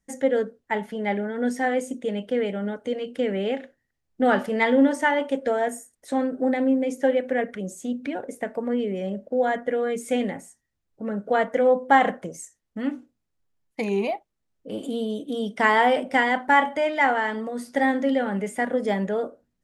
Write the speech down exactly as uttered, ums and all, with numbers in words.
pero al final uno no sabe si tiene que ver o no tiene que ver. No, al final uno sabe que todas son una misma historia, pero al principio está como dividida en cuatro escenas, como en cuatro partes. ¿M? Sí, Y, y y cada, cada parte la van mostrando y la van desarrollando